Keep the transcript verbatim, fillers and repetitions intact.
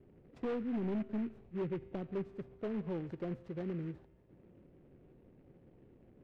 Chosen an infant, you have established a stronghold against your enemies.